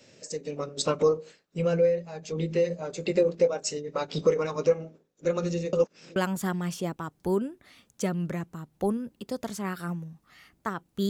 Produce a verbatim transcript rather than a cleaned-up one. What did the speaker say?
একজন মানুষ, তারপর হিমালয়ের চুটিতে চুটিতে উঠতে পারছে বা কি করে, মানে ওদের ওদের মধ্যে যে pulang sama siapapun jam berapapun itu terserah kamu, tapi